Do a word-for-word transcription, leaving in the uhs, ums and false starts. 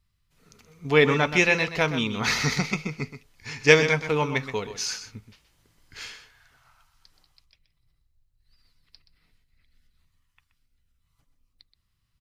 Bueno, una piedra en el camino. Ya vendrán juegos mejores.